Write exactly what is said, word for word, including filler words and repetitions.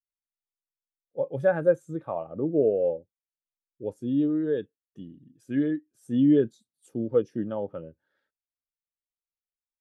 我我现在还在思考啦，如果我十一月底、十月、十一月初会去，那我可能